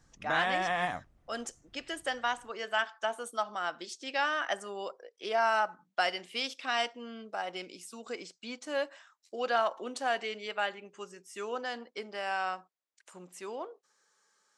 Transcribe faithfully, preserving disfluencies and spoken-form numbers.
Gar Bäh. nicht. Und gibt es denn was, wo ihr sagt, das ist nochmal wichtiger? Also eher bei den Fähigkeiten, bei dem ich suche, ich biete oder unter den jeweiligen Positionen in der Funktion?